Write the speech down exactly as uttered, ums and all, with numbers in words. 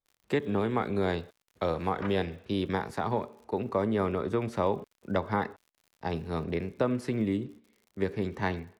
kết nối mọi người ở mọi miền thì mạng xã hội cũng có nhiều nội dung xấu, độc hại, ảnh hưởng đến tâm sinh lý, việc hình thành